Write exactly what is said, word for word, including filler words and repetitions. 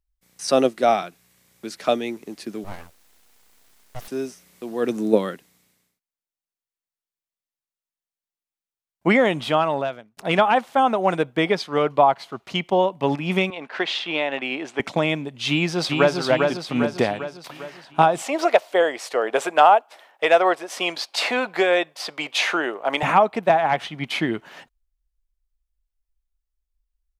Son of God, who is coming into the world. This is the word of the Lord. We are in John eleven. You know, I've found that one of the biggest roadblocks for people believing in Christianity is the claim that Jesus, Jesus resurrected from the dead. Uh, it seems like a fairy story, does it not? In other words, it seems too good to be true. I mean, how could that actually be true?